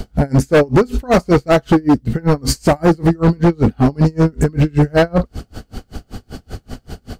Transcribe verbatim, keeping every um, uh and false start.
And so this process actually, depending on the size of your images and how many images you have,